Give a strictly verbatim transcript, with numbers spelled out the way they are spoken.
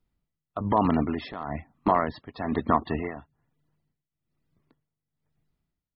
Abominably shy, Morris pretended not to hear.